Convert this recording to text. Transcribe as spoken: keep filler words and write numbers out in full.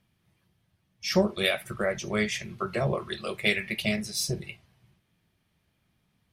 Shortly after graduation, Berdella relocated to Kansas City.